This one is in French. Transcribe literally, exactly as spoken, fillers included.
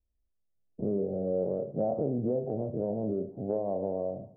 Et euh, mais après, l'idéal pour moi, c'est vraiment de pouvoir avoir